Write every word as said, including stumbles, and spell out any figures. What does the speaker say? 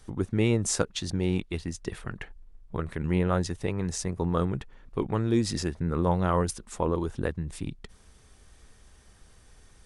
With me and such as me, it is different. One can realize a thing in a single moment, but one loses it in the long hours that follow with leaden feet.